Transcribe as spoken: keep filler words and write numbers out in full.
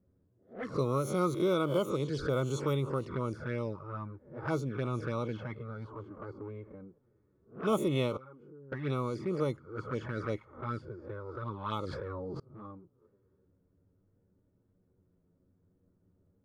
Cool, that sounds good. I'm definitely interested. I'm just waiting for it to go on sale. Um, it hasn't been on sale. I've been checking at least once or twice a week, and nothing yet. But I'm sure, you know, it seems like the Switch has like constant sales and a lot of sales. Um,